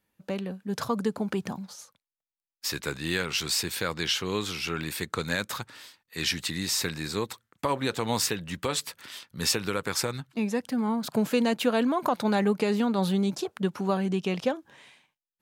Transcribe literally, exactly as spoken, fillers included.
appelle le troc de compétences. C'est-à-dire, je sais faire des choses, je les fais connaître et j'utilise celles des autres. Pas obligatoirement celle du poste, mais celle de la personne. Exactement. Ce qu'on fait naturellement quand on a l'occasion dans une équipe de pouvoir aider quelqu'un.